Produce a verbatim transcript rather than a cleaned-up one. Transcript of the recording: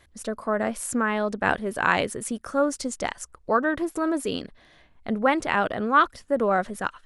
Mister Cordyce smiled about his eyes as he closed his desk, ordered his limousine, and went out and locked the door of his office.